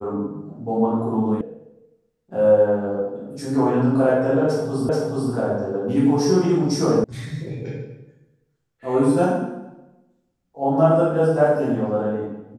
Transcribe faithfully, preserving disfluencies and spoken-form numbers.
bombanın kurulduğu. Ee, çünkü oynadığım karakterler çok hızlı, çok hızlı karakterler. Biri koşuyor, biri uçuyor. O yüzden onlar da biraz dert ediyorlar hani.